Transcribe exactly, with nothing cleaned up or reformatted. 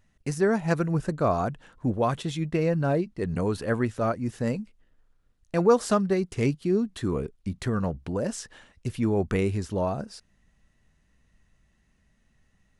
Is there a heaven with a God who watches you day and night and knows every thought you think, and will someday take you to eternal bliss if you obey his laws?